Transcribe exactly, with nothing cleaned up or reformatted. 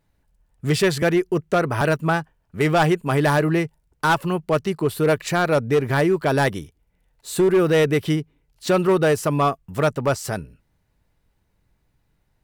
विशेष गरी उत्तर भारतमा विवाहित महिलाहरूले आफ्नो पतिको सुरक्षा र दीर्घायुका लागि सूर्योदयदेखि चन्द्रोदयसम्म व्रत बस्छन्।